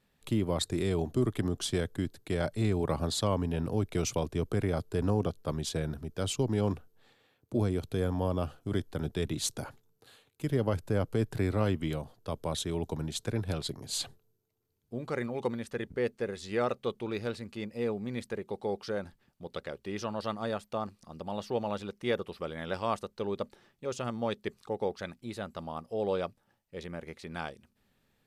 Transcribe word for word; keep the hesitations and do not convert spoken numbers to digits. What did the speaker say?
kiivaasti E U:n pyrkimyksiä kytkeä E U-rahan saaminen oikeusvaltioperiaatteen noudattamiseen, mitä Suomi on puheenjohtajan maana yrittänyt edistää. Kirjavaihtaja Petri Raivio tapasi ulkoministerin Helsingissä. Unkarin ulkoministeri Péter Szijjártó tuli Helsinkiin E U-ministerikokoukseen, mutta käytti ison osan ajastaan antamalla suomalaisille tiedotusvälineille haastatteluita, joissa hän moitti kokouksen isäntämaan oloja, esimerkiksi näin.